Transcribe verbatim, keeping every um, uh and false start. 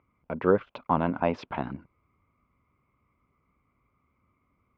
Adrift on an ice pan.